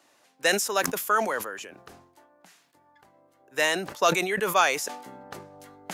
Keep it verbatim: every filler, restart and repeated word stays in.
Then select the firmware version. Then plug in your device